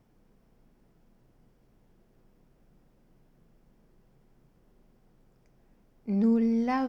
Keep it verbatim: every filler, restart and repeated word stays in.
Nulla